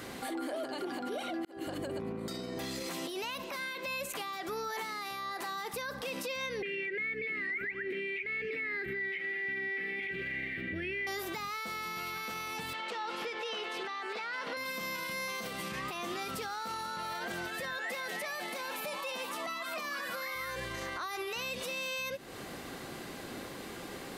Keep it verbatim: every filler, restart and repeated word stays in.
İnek kardeş gel buraya, daha çok küçüğüm, büyümem lazım, büyümem lazım. Bu yüzden çok süt içmem lazım. Hem de çok çok çok çok çok süt içmem lazım. Anneciğim.